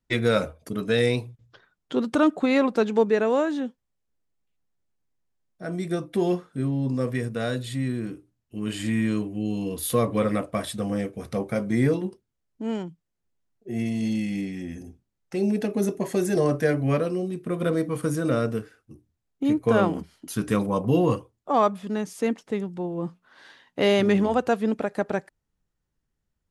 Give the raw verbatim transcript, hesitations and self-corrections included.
Amiga, tudo bem? Tudo tranquilo, tá de bobeira hoje? Amiga, eu tô. Eu, na verdade, hoje eu vou só agora na parte da manhã cortar o cabelo Hum. e tem muita coisa pra fazer não. Até agora eu não me programei pra fazer nada. Que Então, como? Você tem alguma boa? óbvio, né? Sempre tenho boa. É, meu irmão vai Hum. estar vindo pra cá, pra cá.